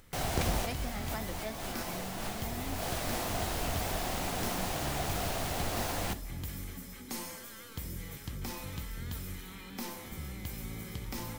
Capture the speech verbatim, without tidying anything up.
Where can I find the best line?